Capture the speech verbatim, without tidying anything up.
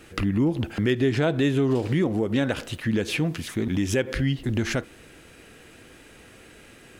plus lourde. Mais déjà, dès aujourd'hui, on voit bien l'articulation, puisque les appuis de chaque